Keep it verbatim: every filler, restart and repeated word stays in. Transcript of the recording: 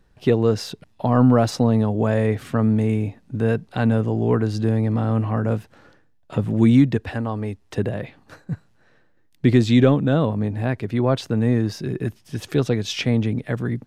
miraculous arm wrestling away from me that I know the Lord is doing in my own heart of, of will you depend on me today? Because you don't know. I mean, heck, if you watch the news, it, it feels like it's changing every